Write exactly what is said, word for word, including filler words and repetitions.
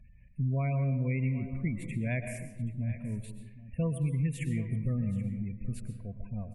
And while I'm waiting, the priest who acts as my host tells me the history of the burning of the Episcopal Palace.